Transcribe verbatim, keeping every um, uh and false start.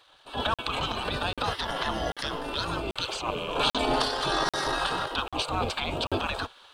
Demonstracje